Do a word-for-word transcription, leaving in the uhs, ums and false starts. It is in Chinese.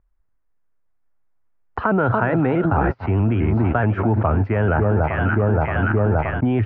他们还没把行李搬出房间来，你